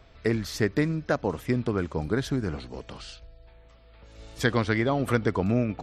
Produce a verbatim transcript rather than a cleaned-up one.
el setenta por ciento del Congreso y de los votos. ¿Se conseguirá un frente común